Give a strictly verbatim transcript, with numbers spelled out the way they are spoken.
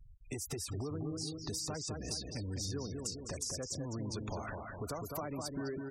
It's this willingness, decisiveness, and resilience that sets Marines apart. With our fighting spirit,